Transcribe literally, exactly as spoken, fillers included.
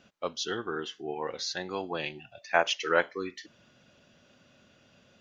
Observers wore a single wing attached directly to